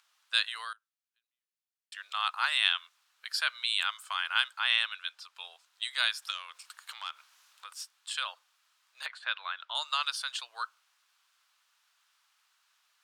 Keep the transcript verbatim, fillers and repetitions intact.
that you're you're not. I am. Except me, I'm fine. I'm I am invincible. You guys, though, come on. Let's chill. Next headline. All non-essential work